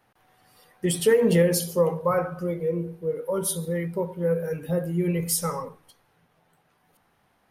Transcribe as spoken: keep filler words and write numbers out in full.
The Strangers from Balbriggan were also very popular and had a unique sound.